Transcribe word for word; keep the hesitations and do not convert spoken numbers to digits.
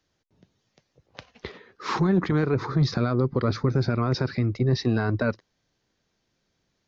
Fue el primer refugio instalado por las Fuerzas Armadas Argentinas en la Antártida.